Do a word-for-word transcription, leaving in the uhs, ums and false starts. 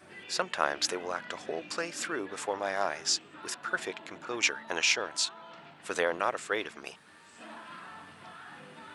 Sometimes they will act a whole play through before my eyes, with perfect composure and assurance, for they are not afraid of me.